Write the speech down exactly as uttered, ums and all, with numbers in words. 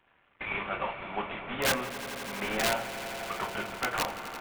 die ihn dann auch motivieren, mehr Produkte zu verkaufen.